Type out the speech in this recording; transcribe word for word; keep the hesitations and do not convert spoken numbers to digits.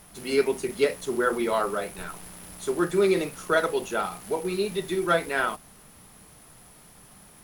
to be able to get to where we are right now. So we're doing an incredible job. What we need to do right now